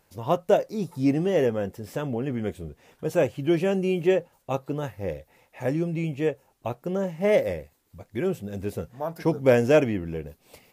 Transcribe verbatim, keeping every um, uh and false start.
Hatta ilk yirmi elementin sembolünü bilmek zorunda. Mesela hidrojen deyince aklına H. Helyum deyince aklına He. Bak görüyor musun? Enteresan. Mantıklı. Çok benzer birbirlerine.